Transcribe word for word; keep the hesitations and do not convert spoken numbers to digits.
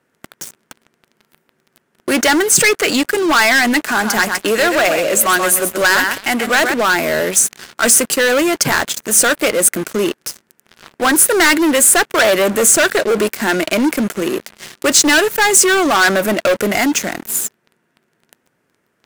We demonstrate that you can wire in the contact either way as long as the black and red wires are securely attached. The circuit is complete. Once the magnet is separated, the circuit will become incomplete, which notifies your alarm of an open entrance.